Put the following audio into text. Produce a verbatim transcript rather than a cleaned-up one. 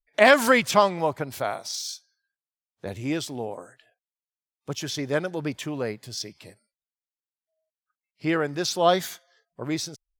Every tongue will confess that He is Lord. But you see, then it will be too late to seek Him. Here in this life, a recent